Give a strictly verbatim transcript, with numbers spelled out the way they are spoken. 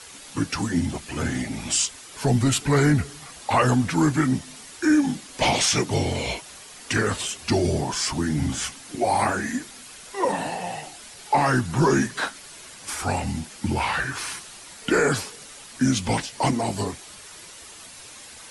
between the planes. From this plane, I am driven impossible. Death's door swings wide. I break from life. Death is but another